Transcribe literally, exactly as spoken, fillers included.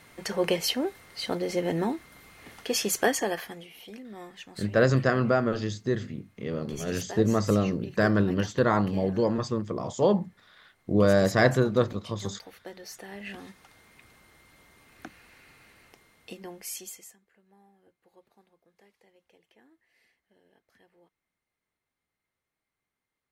interrogation sur des événements. Qu'est-ce qui se passe à la fin du film? Je m'en انت souviens لازم تعمل بقى ماجستير فيه، يبقى Qu'est-ce qui se ماجستير passe si مثلا j'oublie تعمل complètement ماجستير عن et موضوع euh, مثلا في الأعصاب، qu'est-ce qui se passe وساعتها quand تقدر un étudiant ne تتخصص فيه. trouve pas de stage? Et donc si c'est simplement euh, pour reprendre contact avec quelqu'un, euh, après avoir